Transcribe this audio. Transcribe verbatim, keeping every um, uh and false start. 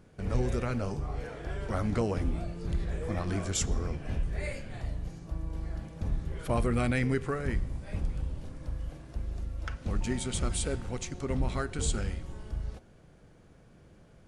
I know that I know where I'm going when I leave this world. Father, in thy name we pray. Lord Jesus, I've said what you put on my heart to say.